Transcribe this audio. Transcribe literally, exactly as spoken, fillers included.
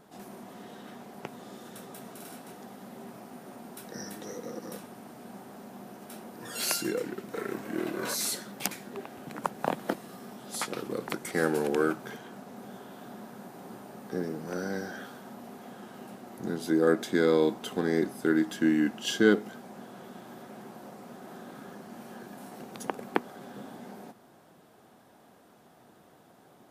And uh, let's see, I'll get a better view of this. Sorry about the camera work. Anyway, there's the R T L twenty-eight thirty-two U chip.